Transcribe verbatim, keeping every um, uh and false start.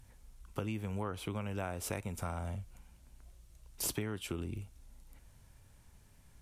But even worse, we're going to die a second time, spiritually.